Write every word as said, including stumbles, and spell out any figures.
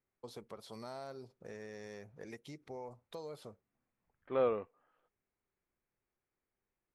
el personal, eh, el equipo, todo eso. Claro.